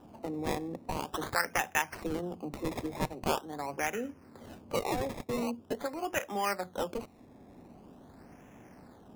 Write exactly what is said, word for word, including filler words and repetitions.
and when uh, to start that vaccine in case you haven't gotten it already. For R S V, it's a little bit more of a focus